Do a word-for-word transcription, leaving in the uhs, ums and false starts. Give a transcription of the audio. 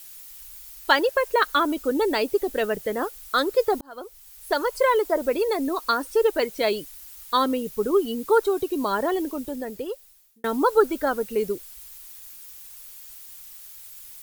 పని పట్ల ఆమెకున్న నైతిక ప్రవర్తన, అంకితభావం సంవత్సరాల తరబడి నన్ను ఆశ్చర్యపరిచాయి. ఆమె ఇప్పుడు ఇంకో చోటికి మారాలనుకుంటుందంటే నమ్మబుద్ధి కావట్లేదు.